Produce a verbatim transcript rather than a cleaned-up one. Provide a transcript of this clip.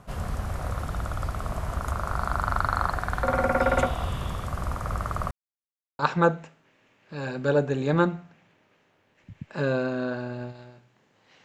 أحمد، بلد اليمن.